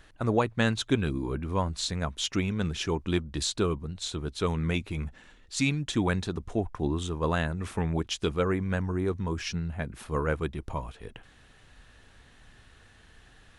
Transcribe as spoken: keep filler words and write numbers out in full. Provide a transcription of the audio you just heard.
and the white man's canoe, advancing upstream in the short-lived disturbance of its own making, seemed to enter the portals of a land from which the very memory of motion had forever departed.